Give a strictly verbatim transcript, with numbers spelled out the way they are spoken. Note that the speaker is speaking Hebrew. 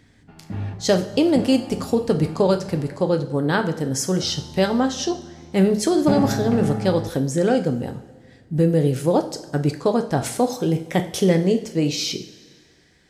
עכשיו, אם נגיד תיקחו את הביקורת כביקורת בונה ותנסו לשפר משהו, הם ימצאו דברים אחרים לבקר אתכם, זה לא ייגמר. במריבות, הביקורת תהפוך לקטלנית ואישית.